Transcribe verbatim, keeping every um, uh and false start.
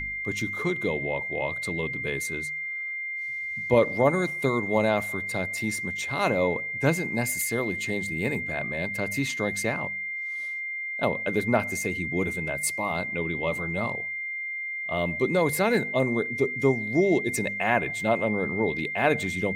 but you could go walk-walk to load the bases. But runner at third, one out for Tatis Machado doesn't necessarily change the inning, Batman. Tatis strikes out. Oh, there's not to say he would have in that spot. Nobody will ever know. Um, but no, it's not an unwritten, the, the rule, it's an adage, not an unwritten rule. The adage is you don't